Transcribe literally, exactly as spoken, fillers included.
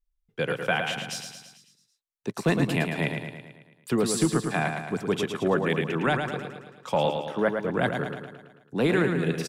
better factions. The Clinton campaign, through a super PAC with which it coordinated directly, called Correct the Record, later admitted to